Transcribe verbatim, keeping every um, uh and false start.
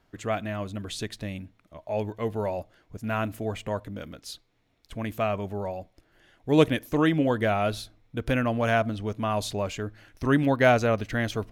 which right now is number sixteen all overall with nine four-star commitments, twenty-five overall. We're looking at three more guys, depending on what happens with Miles Slusher. Three more guys out of the transfer